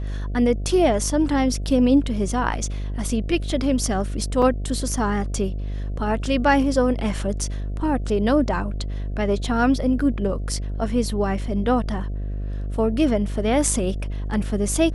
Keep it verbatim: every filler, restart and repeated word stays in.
and the tears sometimes came into his eyes as he pictured himself restored to society, partly by his own efforts, partly, no doubt, by the charms and good looks of his wife and daughter. Forgiven for their sake, and for the sake